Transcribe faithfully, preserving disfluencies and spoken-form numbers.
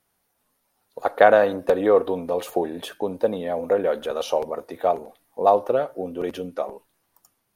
La cara interior d'un dels fulls contenia un rellotge de sol vertical, l'altre un d'horitzontal.